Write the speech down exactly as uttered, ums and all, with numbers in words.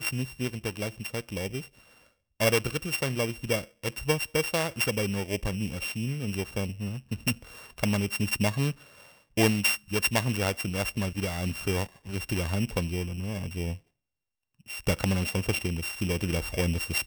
nicht während der gleichen Zeit, glaube ich. Aber der dritte ist dann, glaube ich, wieder etwas besser, ist aber in Europa nie erschienen, insofern hm, kann man jetzt nichts machen. Und jetzt machen sie halt zum ersten Mal wieder einen für richtige Heimkonsole, ne? Also da kann man dann schon verstehen, dass die Leute wieder freuen, dass das